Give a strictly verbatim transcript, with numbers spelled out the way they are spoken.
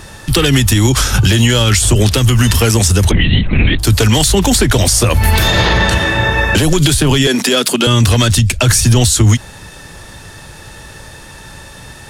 Dans la météo, les nuages seront un peu plus présents cet après-midi, mais totalement sans conséquences. Les routes de Sévrienne, théâtre d'un dramatique accident ce week-end.